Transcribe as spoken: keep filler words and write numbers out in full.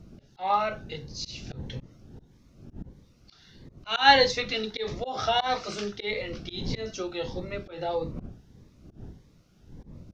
R H factor. R H factor यानी कि वो खास किस्म के इंटीजर्स जो कि खुद में पैदा होते